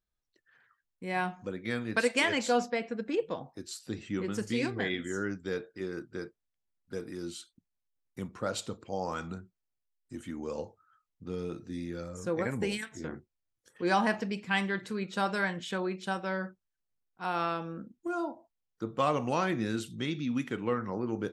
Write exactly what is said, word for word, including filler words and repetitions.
Yeah. But again, it's, but again, it's, it goes back to the people. It's the human it's behavior humans. that is, that that is impressed upon, if you will, the the. Uh, so what's animals. the answer? We all have to be kinder to each other and show each other. Um, well, the bottom line is maybe we could learn a little bit